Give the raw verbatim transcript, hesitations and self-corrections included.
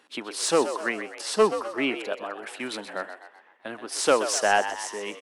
He was so grieved, so grieved at my refusing her, and it was so sad to see.